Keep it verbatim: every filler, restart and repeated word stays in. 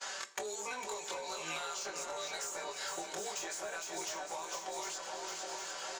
Повним контролем наших збройних сил у бучі снаряд влучив багато поверх.